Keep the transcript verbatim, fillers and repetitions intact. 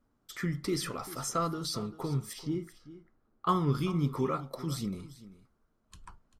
sculptés sur la façade sont confiés à Henri Nicolas Cousinet.